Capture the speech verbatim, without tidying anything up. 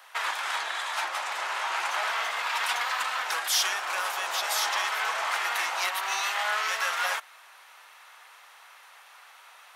Trzy prawy przez szczyt, pokryty jedni, jeden lewy.